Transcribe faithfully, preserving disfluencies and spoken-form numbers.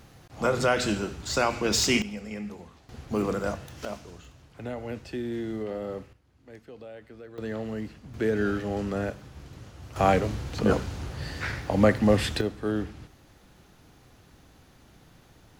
That is actually the Southwest seating in the indoor, moving it out outdoors. And I went to uh, Mayfield Ag because they were the only bidders on that item. So yep. I'll make a motion to approve.